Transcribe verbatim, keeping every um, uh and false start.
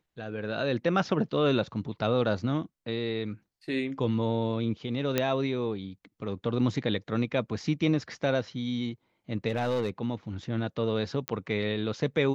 La verdad, el tema sobre todo de las computadoras, ¿no? Eh, Sí, como ingeniero de audio y productor de música electrónica, pues sí tienes que estar así enterado de cómo funciona todo eso, porque los C P U